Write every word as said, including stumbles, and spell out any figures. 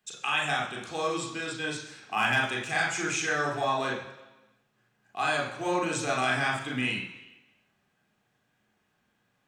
I have to close business. I have to capture share of wallet. I have quotas that I have to meet.